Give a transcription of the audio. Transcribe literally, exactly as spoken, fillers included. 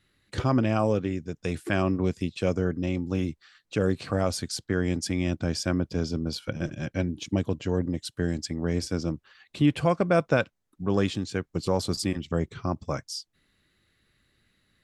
commonality that they found with each other, namely Jerry Krause experiencing anti-Semitism as, and Michael Jordan experiencing racism. Can you talk about that relationship, which also seems very complex?